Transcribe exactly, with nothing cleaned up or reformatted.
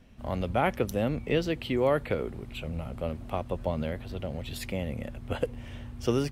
On the back of them is a Q R code, which I'm not going to pop up on there because I don't want you scanning it. But so this